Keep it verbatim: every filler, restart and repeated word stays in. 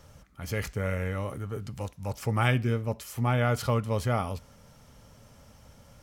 Hij zegt, uh, wat, wat, voor mij de, wat voor mij uitschoot was, ja, als